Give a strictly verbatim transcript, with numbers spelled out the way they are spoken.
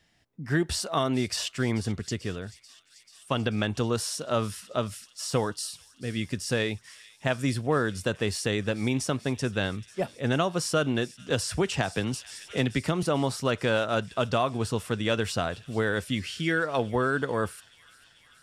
groups on the extremes in particular, fundamentalists of of sorts, maybe you could say, have these words that they say that mean something to them. Yeah. And then all of a sudden it, a switch happens and it becomes almost like a, a, a dog whistle for the other side, where if you hear a word or if